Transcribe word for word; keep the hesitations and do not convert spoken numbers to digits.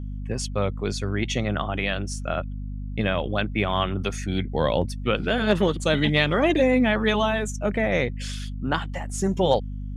this book was reaching an audience that, you know, went beyond the food world. But then once I began writing, I realized, okay, not that simple.